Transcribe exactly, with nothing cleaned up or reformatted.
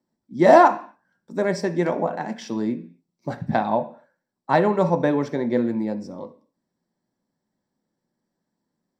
Yeah. But then I said, you know what? Actually, my pal, I don't know how Baylor's going to get it in the end zone.